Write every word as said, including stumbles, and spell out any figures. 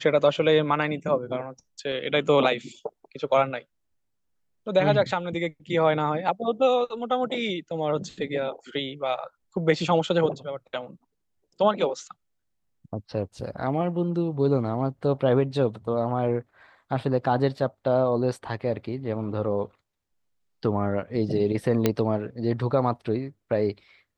সেটা তো আসলে মানায় নিতে হবে, কারণ হচ্ছে এটাই তো লাইফ, কিছু করার নাই। তো দেখা হুম যাক সামনের দিকে কি হয় না হয়। আপাতত মোটামুটি তোমার হচ্ছে গিয়া ফ্রি, বা খুব বেশি সমস্যা যে হচ্ছে ব্যাপারটা তেমন। তোমার কি অবস্থা? আচ্ছা আচ্ছা, আমার বন্ধু বললো না, আমার তো প্রাইভেট জব, তো আমার আসলে কাজের চাপটা অলওয়েজ থাকে আর কি। যেমন ধরো তোমার এই যে রিসেন্টলি তোমার যে ঢোকা মাত্রই প্রায়